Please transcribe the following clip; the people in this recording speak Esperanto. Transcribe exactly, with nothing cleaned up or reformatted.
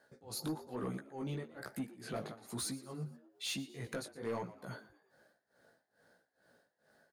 Post du horoj oni ne praktikis la transfuzion, ŝi estas pereonta.